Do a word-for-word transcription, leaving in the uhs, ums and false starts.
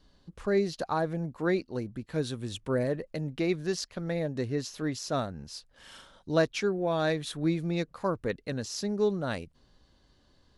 praised Ivan greatly because of his bread and gave this command to his three sons: "Let your wives weave me a carpet in a single night."